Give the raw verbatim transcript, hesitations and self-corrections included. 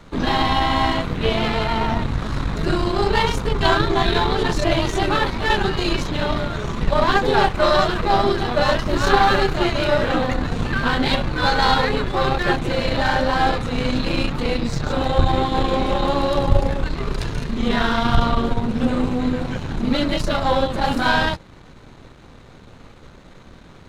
Með mér, þú veist um gamla jólasvein sem arkar út í snjó og allar góður, góður börnin sofið friði og ró. Hann eitthvað á í poka til að láti lítinn skó. Já, nú minnist á ótal margt